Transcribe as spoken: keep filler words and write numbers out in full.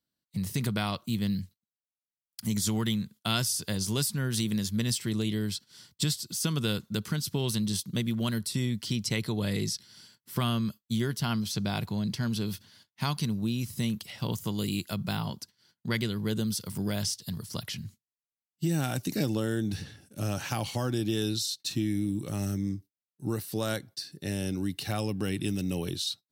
And think about even exhorting us as listeners, even as ministry leaders, just some of the, the principles and just maybe one or two key takeaways from your time of sabbatical in terms of how can we think healthily about regular rhythms of rest and reflection? Yeah, I think I learned uh, how hard it is to um, reflect and recalibrate in the noise.